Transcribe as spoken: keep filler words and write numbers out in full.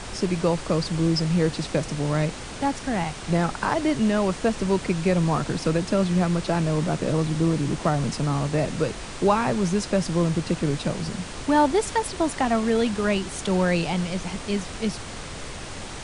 City Gulf Coast Blues and Heritage Festival, right? That's correct. Now, I didn't know a festival could get a marker, so that tells you how much I know about the eligibility requirements and all of that. But why was this festival in particular chosen? Well, this festival's got a really great story and is is is